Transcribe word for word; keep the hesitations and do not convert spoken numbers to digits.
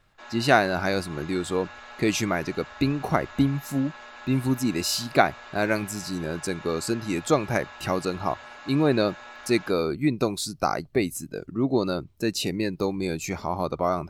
接下来呢，还有什么？例如说，可以去买这个冰块冰敷，冰敷自己的膝盖，那让自己呢整个身体的状态调整好。因为呢，这个运动是打一辈子的，如果呢在前面都没有去好好的保养